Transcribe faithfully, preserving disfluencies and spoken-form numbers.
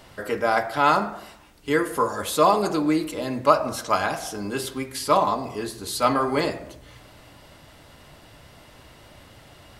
America dot com, here for our Song of the Week and Buttons class, and this week's song is The Summer Wind.